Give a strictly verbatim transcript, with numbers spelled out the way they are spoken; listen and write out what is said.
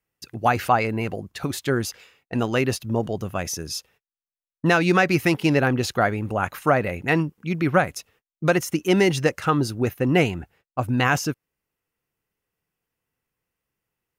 Wi-Fi-enabled toasters, and the latest mobile devices. Now, you might be thinking that I'm describing Black Friday, and you'd be right. But it's the image that comes with the name of massive